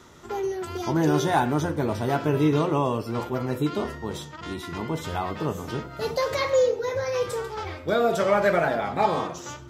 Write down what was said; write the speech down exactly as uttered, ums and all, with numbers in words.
Hombre, no sé, a no ser que los haya perdido los, los cuernecitos, pues, y si no, pues será otro, no sé. Me toca mi huevo de chocolate. Huevo de chocolate para Eva, vamos.